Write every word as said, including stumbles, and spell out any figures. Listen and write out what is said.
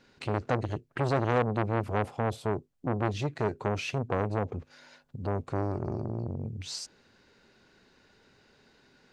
qu'il est agré plus agréable de vivre en France ou ou Belgique qu'en Chine, par exemple. Donc, heu,